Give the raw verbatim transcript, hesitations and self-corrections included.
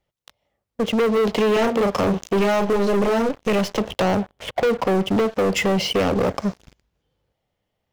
У тебя было три яблока, я одно забрал и растоптал. Сколько у тебя получилось яблоко?